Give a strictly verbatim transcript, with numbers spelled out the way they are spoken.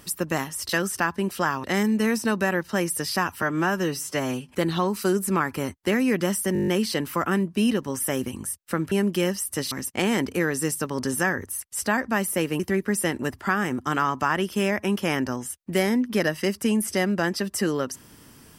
is the best show-stopping flour, and there's no better place to shop for Mother's Day than Whole Foods Market. They're your destination for unbeatable savings, from premium gifts to showers and irresistible desserts. Start by saving three percent with Prime on all body care and candles. Then get a fifteen-stem bunch of tulips